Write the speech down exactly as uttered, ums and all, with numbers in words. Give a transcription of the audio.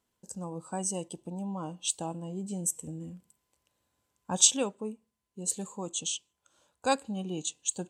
к новой хозяйке, понимая, что она единственная. Отшлепай, если хочешь. Как мне лечь, чтоб